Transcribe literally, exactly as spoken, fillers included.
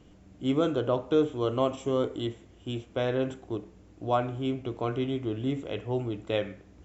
even the doctors were not sure if his parents could want him to continue to live at home with them